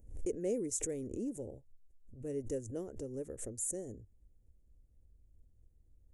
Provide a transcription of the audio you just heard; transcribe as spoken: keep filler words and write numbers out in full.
It may restrain evil, but it does not deliver from sin.